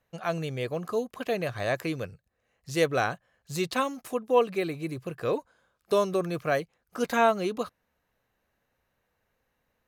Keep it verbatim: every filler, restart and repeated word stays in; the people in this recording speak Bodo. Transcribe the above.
आं आंनि मेगनखौ फोथायनो हायाखैमोन जेब्ला जिथाम फुटबल गेलेगिरिफोरखौ दन्दरनिफ्राय गोथाङै बोखां